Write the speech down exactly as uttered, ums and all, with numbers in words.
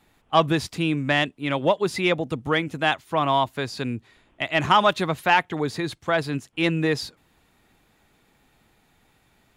of this team meant? You know, what was he able to bring to that front office, and and how much of a factor was his presence in this?